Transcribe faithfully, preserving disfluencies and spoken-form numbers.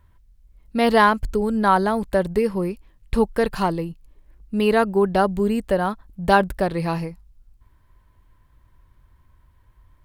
ਮੈਂ ਰੈਂਪ ਤੋਂ ਨਾਲਾਂ ਉਤਰਦੇ ਹੋਏ ਠੋਕਰ ਖਾ ਲਈ। ਮੇਰਾ ਗੋਡਾ ਬੁਰੀ ਤਰ੍ਹਾਂ ਦਰਦ ਕਰ ਰਿਹਾ ਹੈ।